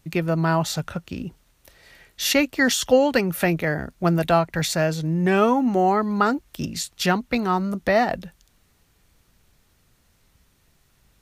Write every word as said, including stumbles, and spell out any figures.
give the mouse a cookie. Shake your scolding finger when the doctor says, no more monkeys jumping on the bed.